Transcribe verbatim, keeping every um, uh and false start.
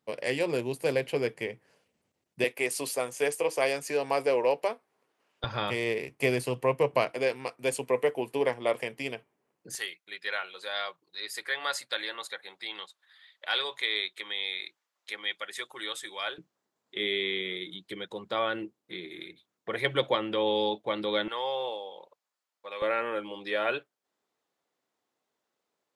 A ellos les gusta el hecho de que de que sus ancestros hayan sido más de Europa Ajá. que que de su propio pa de ma de su propia cultura, la Argentina. Sí, literal, o sea, eh, se creen más italianos que argentinos. Algo que que me que me pareció curioso igual, eh, y que me contaban, eh, por ejemplo, cuando cuando ganó cuando ganaron el mundial